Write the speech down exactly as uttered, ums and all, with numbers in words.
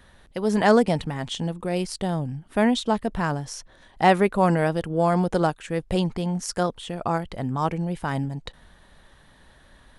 It was an elegant mansion of grey stone, furnished like a palace, every corner of it warm with the luxury of painting, sculpture, art, and modern refinement.